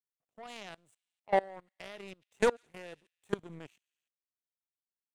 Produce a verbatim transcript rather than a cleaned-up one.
plans on adding Tilthead to the mission.